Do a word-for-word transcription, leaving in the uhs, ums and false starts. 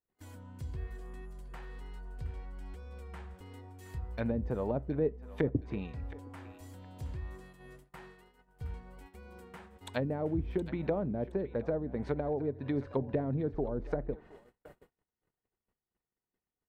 And then to the left of it, fifteen. And now we should be done. That's it. That's everything. So now what we have to do is go down here to our second